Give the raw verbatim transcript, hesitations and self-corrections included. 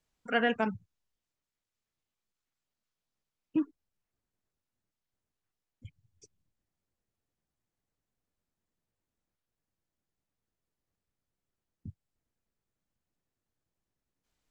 Comprar el pan.